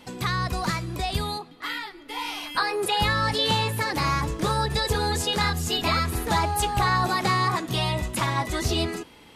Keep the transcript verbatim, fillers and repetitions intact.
타도 안 돼요. 안 돼. 언제 어디에서나 모두 조심합시다. 스와치카와 다 함께 차 조심.